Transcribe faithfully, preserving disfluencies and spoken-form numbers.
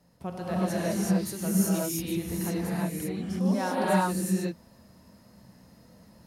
Potter, da ist es halt so, dass die kann jetzt halt tun. Ja, das ist